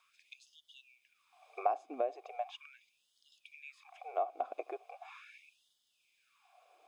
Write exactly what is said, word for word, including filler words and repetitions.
Massenweise die Menschen nach Tunesien fliehen, auch nach Ägypten.